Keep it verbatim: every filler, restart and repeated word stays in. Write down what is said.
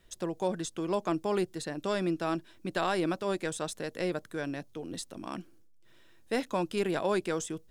Keskustelu kohdistui Lokan poliittiseen toimintaan, mitä aiemmat oikeusasteet eivät kyenneet tunnistamaan. Vehkoon kirja Oikeusjuttu